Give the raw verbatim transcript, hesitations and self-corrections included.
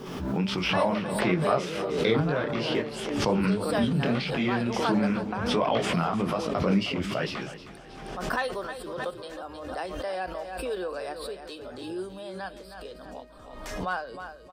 und zu schauen, okay, was ändere ich jetzt vom liebenden Spielen zum, zur Aufnahme, was aber nicht hilfreich ist. 介護の仕事っていうのはもう大体あの給料が安いっていうので有名なんですけれども、まあ